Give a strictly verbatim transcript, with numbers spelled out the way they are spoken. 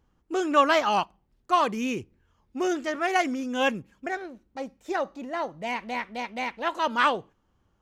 มึงโดนไล่ออกก็ดีมึงจะไม่ได้มีเงินไม่ต้องไปเที่ยวกินเหล้าแดกแดกแดกแดกแล้วก็เมา